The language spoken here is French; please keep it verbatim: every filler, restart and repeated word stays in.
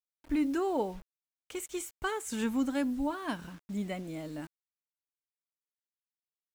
Plus d'eau! Qu'est-ce qui se passe? Je voudrais boire, dit Daniel.